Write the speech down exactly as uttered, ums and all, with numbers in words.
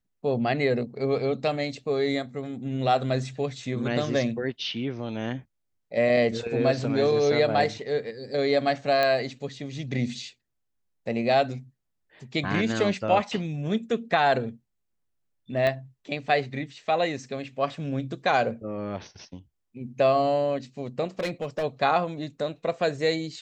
Pô, maneiro. Eu, eu também, tipo, eu ia para um um lado mais esportivo Mais também. esportivo, né? É, tipo, Eu, eu mas o sou meu mais eu dessa ia mais, vibe. eu, eu ia mais pra esportivos de drift, tá ligado? Porque Ah, drift é um não, top. esporte muito caro, né? Quem faz drift fala isso, que é um esporte muito caro. Nossa, sim. Então, tipo, tanto para importar o carro e tanto para fazer as